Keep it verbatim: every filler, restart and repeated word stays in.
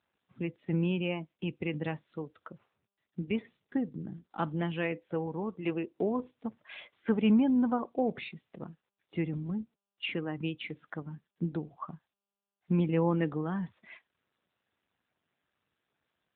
лицемерия и предрассудков. Бесстыдно обнажается уродливый остов современного общества, тюрьмы человеческого духа. Миллионы глаз